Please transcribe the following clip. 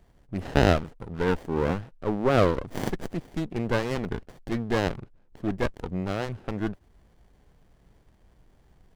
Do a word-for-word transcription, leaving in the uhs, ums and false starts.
We have, therefore, a well of sixty feet in diameter to dig down to a depth of nine hundred